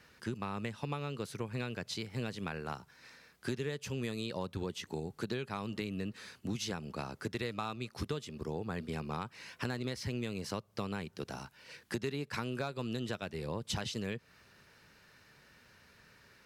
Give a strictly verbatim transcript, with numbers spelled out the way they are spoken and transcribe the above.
그 마음에 허망한 것으로 행한같이 행하지 말라. 그들의 총명이 어두워지고 그들 가운데 있는 무지함과 그들의 마음이 굳어짐으로 말미암아 하나님의 생명에서 떠나 있도다. 그들이 감각 없는 자가 되어 자신을